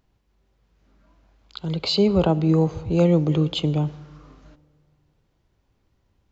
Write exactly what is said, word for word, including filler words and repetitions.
алексей воробьев я люблю тебя